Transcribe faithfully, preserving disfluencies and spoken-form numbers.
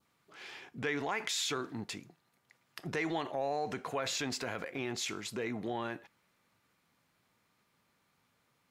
They like certainty. They want all the questions to have answers. They want